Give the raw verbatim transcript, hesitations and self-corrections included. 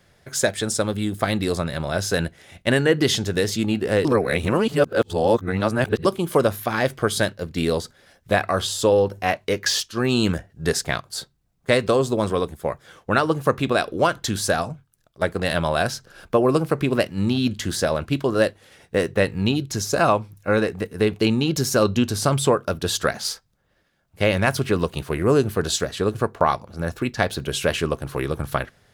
exceptions, some of you find deals on the M L S, and, and in addition to this, you need uh, looking for the five percent of deals that are sold at extreme discounts. Okay, those are the ones we're looking for. We're not looking for people that want to sell, like in the M L S, but we're looking for people that need to sell, and people that that, that need to sell, or that they, they need to sell due to some sort of distress. Okay, and that's what you're looking for. You're really looking for distress. You're looking for problems, and there are three types of distress you're looking for. You're looking to find